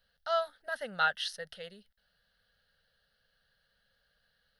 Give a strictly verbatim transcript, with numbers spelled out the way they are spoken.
"Oh, nothing much," said Katy.